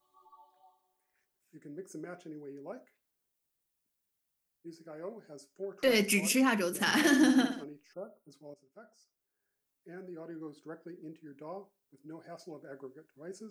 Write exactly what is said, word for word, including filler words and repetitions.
You can mix and match any way you like. Music dot I O has four tracks. 对，只吃下周菜。on each track as well as effects, and the audio goes directly into your D A W with no hassle of aggregate devices.